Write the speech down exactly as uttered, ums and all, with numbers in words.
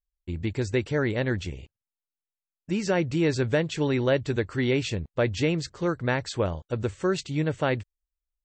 because they carry energy. These ideas eventually led to the creation, by James Clerk Maxwell, of the first unified